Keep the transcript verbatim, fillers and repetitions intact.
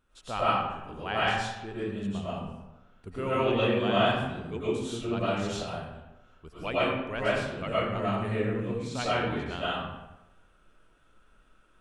stopped at the last bit in his mouth. The girl lay and laughed, and the goat stood by her side, with white breast and dark brown hair looking sideways down.